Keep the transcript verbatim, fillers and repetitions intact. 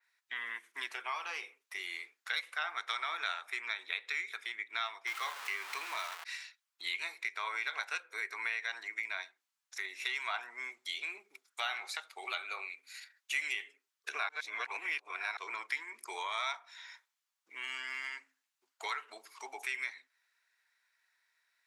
Ừm, như tôi nói đấy, thì cái cái mà tôi nói là phim này giải trí, là phim Việt Nam mà khi có Kiều Anh Tuấn mà diễn ấy, thì tôi rất là thích, bởi vì tôi mê cái anh diễn viên này. Thì khi mà anh diễn vai một sát thủ lạnh lùng, chuyên nghiệp, tức là cái sự bất ổn của nam thủ nổi tiếng của um, của bộ của bộ phim này.